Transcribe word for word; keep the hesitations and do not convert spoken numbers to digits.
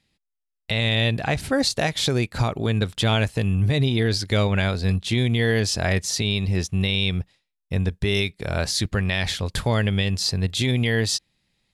And I first actually caught wind of Jonathan many years ago when I was in juniors. I had seen his name in the big uh, super national tournaments in the juniors.